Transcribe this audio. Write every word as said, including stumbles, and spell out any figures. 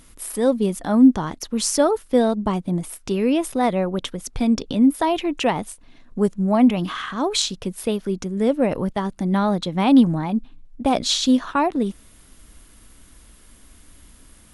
Sylvia's own thoughts were so filled by the mysterious letter which was pinned inside her dress, with wondering how she could safely deliver it without the knowledge of anyone, that she hardly